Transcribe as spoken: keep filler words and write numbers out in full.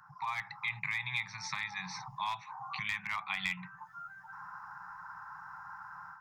part in training exercises off Culebra Island.